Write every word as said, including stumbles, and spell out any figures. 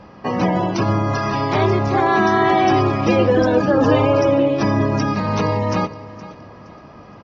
And time giggles away.